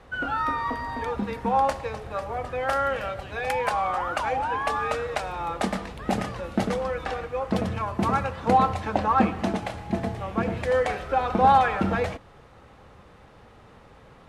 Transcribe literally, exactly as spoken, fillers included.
You'll see both in the one there, and they are basically, uh, the store is going to be open until nine o'clock tonight. So make sure you stop by and make